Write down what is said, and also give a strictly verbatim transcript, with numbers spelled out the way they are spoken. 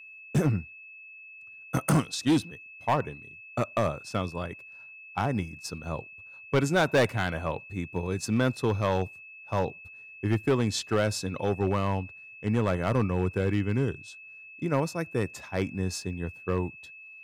excuse me, pardon me. Uh, uh, sounds like I need some help, but it's not that kind of help, people. It's mental health help. If you're feeling stressed and overwhelmed and you're like, I don't know what that even is. You know, it's like that tightness in your throat.